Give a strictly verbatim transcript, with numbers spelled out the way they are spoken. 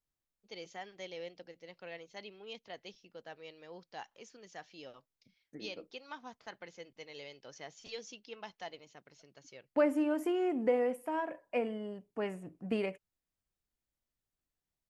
Interesante el evento que tenés que organizar y muy estratégico también, me gusta. Es un desafío. Sí, Bien, ¿quién más va a estar presente en el evento? O sea, sí o sí, ¿quién va a estar en esa presentación? pues sí o sí debe estar el pues director